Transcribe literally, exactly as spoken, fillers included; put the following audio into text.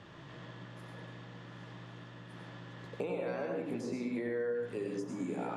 And you can see here is the uh,